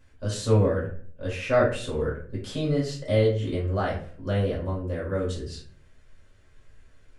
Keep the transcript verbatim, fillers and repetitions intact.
A sword, a sharp sword, the keenest edge in life, lay among their roses.